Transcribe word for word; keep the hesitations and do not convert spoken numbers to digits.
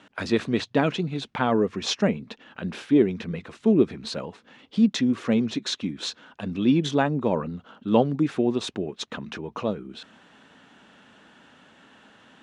As if misdoubting his power of restraint and fearing to make a fool of himself, he too frames excuse and leaves Llangorren long before the sports come to a close.